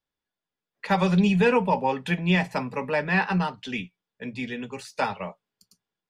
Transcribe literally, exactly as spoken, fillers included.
Cafodd nifer o bobl driniaeth am broblemau anadlu yn dilyn y gwrthdaro.